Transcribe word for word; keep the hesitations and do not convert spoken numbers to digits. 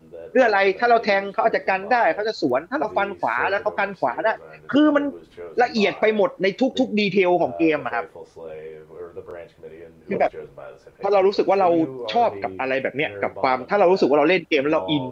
เพื่ออะไรถ้าเราแทงเขาอาจจะกันได้เขาจะสวนถ้าเราฟันขวาแล้วเขากันขวาได้คือมันละเอียดไปหมดในทุกๆดีเทลของเกมครับคือแบบถ้าเรารู้สึกว่าเราชอบกับอะไรแบบเนี้ยกับความถ้าเรารู้สึกว่าเราเล่นเกมแล้วเราอิน